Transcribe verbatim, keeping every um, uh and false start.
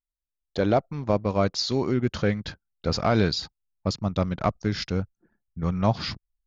Der Lappen war bereits so ölgetränkt, dass alles, was man damit abwischte, nur noch